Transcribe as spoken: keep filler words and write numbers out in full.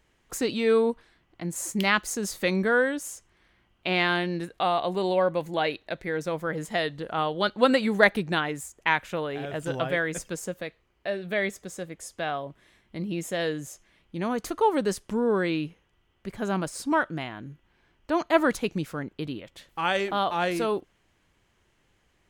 looks at you and snaps his fingers, and uh, a little orb of light appears over his head. Uh, one one that you recognize actually as, as a, a very specific, a very specific spell. And he says, "You know, I took over this brewery because I'm a smart man. Don't ever take me for an idiot." I uh, I so